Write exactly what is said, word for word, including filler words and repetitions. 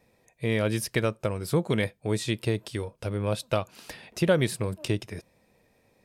えー、味付けだったのですごくね美味しいケーキを食べました。ティラミスのケーキです。